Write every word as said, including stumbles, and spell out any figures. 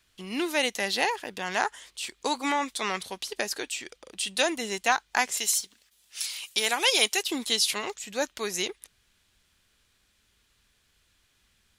une nouvelle étagère, et bien là, tu augmentes ton entropie parce que tu, tu donnes des états accessibles. Et alors là, il y a peut-être une question que tu dois te poser.